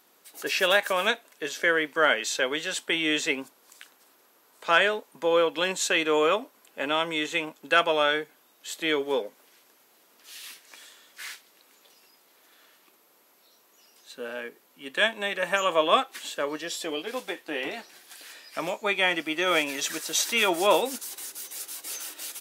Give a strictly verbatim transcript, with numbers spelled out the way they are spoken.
The shellac on it is very braised, so we just be using pale boiled linseed oil, and I'm using double O steel wool. So you don't need a hell of a lot, so we'll just do a little bit there. And what we're going to be doing is with the steel wool,